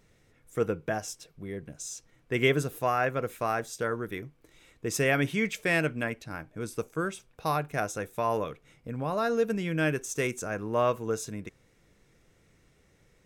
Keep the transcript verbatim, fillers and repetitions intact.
for the best weirdness. They gave us a five out of five star review. They say, I'm a huge fan of Nighttime. It was the first podcast I followed. And while I live in the United States, I love listening to